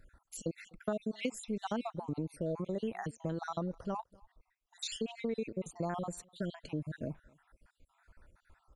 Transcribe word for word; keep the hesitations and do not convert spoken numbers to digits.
synchronized reliable informally as an alarm clock, machinery was now supplanting her.